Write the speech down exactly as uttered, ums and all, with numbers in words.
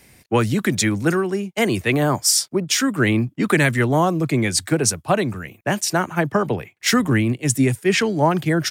Well, you can do literally anything else. With TruGreen, you can have your lawn looking as good as a putting green. That's not hyperbole. TruGreen is the official lawn care